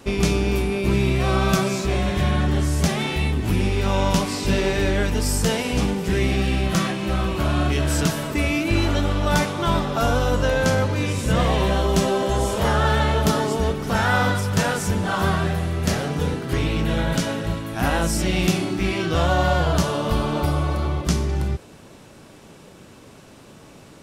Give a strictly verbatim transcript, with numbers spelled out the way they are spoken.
We all share the same. We all share the same dream. It's a feeling like no other we know. Clouds passing by and the greener passing below.